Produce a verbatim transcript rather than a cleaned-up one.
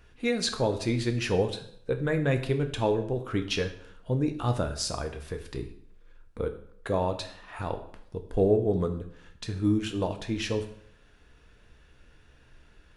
He has qualities, in short, that may make him a tolerable creature on the other side of fifty. But God help the poor woman to whose lot he shall